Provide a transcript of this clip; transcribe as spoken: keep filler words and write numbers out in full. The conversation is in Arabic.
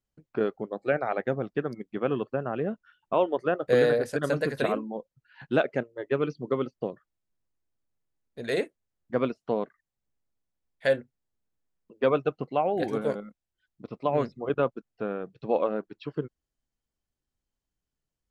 ك كنا طلعنا على جبل كده من الجبال اللي طلعنا عليها، أول ما طلعنا كلنا آآ س جات لنا سانتا message على كاترين؟ الم لأ كان جبل اسمه جبل ستار. الإيه؟ جبل ستار. حلو. الجبل ده جات بتطلعه لكم آآ بتطلعه إمم. اسمه إيه ده، بت بتبقى بتشوف ال